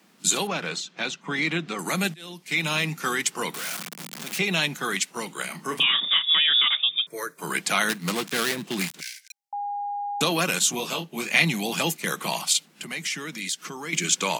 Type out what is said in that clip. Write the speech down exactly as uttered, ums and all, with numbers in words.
Zoetis has created the Remedill Canine Courage Program. The Canine Courage Program provides support for retired military and police. Zoetis will help with annual health care costs to make sure these courageous dogs